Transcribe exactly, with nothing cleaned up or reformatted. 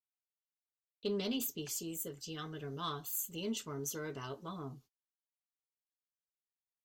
In many species of geometer moths, the inchworms are about long.